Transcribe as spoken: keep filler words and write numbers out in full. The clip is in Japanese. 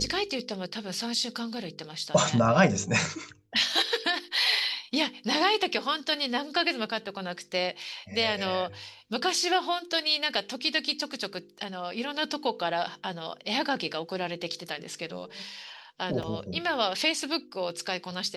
近いって言ったのは多分さんしゅうかんぐらい行ってましたあ、ね。長いですね。いや、長い時本当に何ヶ月も帰ってこなくて、で、あの、え昔は本当になんか時々ちょくちょく、あの、いろんなとこから、あの、絵はがきが送られてきてたんですけど、あー、ほうほうの、ほう。今は Facebook を使いこなして